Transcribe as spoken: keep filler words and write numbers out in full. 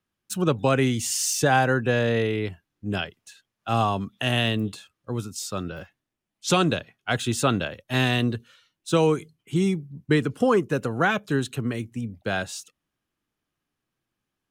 with a buddy Saturday night, um, and or was it Sunday? Sunday, actually Sunday, and so he made the point that the Raptors can make the best